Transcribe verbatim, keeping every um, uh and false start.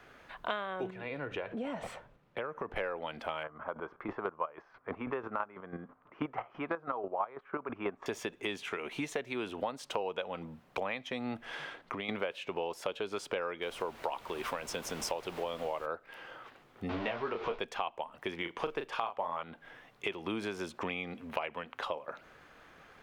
Um, oh, can I interject? Yes. Eric Repair one time had this piece of advice, and he does not even, he he doesn't know why it's true, but he insists it is true. He said he was once told that when blanching green vegetables, such as asparagus or broccoli, for instance, in salted boiling water, never to put the top on, because if you put the top on, it loses its green, vibrant color.